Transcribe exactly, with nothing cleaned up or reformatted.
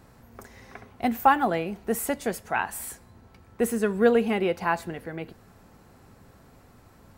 And finally, the citrus press. This is a really handy attachment if you're making